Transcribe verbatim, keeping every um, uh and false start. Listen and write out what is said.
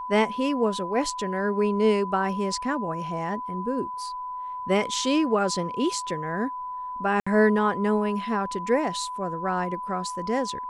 That he was a Westerner we knew by his cowboy hat and boots. That she was an Easterner by her not knowing how to dress for the ride across the desert.